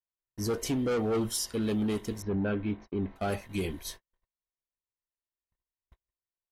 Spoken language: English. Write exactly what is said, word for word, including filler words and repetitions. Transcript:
The Timberwolves eliminated the Nuggets in five games.